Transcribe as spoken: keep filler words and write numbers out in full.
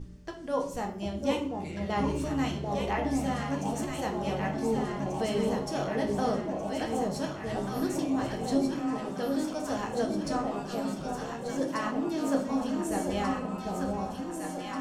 Tốc độ giảm nghèo nhanh là địa phương này đã đưa ra các chính sách giảm nghèo đặc thù về hỗ trợ đất ở, đất sản xuất, nước sinh hoạt tập trung, đầu tư cơ sở hạ tầng cho dự án nhân rộng mô hình giảm nghèo.